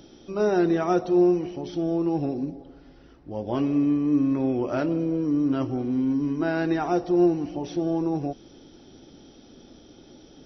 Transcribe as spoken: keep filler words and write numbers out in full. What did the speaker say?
مانعتهم حصونهم وظنوا أنهم مانعتهم حصونهم